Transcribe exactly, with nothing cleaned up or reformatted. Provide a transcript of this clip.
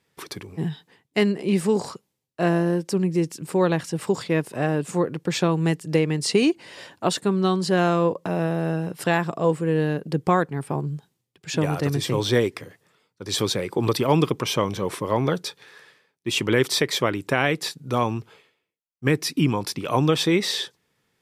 hoeven te doen. Ja. En je vroeg, uh, toen ik dit voorlegde, vroeg je uh, voor de persoon met dementie. Als ik hem dan zou uh, vragen over de, de partner van de persoon ja, met dementie. Ja, dat is wel zeker. Dat is wel zeker. Omdat die andere persoon zo verandert. Dus je beleeft seksualiteit dan met iemand die anders is.